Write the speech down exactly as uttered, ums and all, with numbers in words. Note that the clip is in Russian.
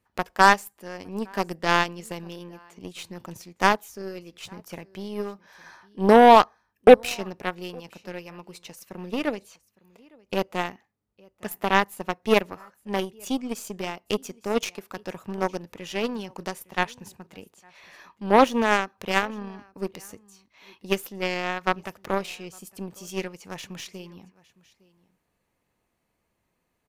Подкаст никогда не заменит личную консультацию, личную терапию, но общее направление, которое я могу сейчас сформулировать, это постараться, во-первых, найти для себя эти точки, в которых много напряжения, куда страшно смотреть. Можно прям выписать, если вам так проще систематизировать ваше мышление.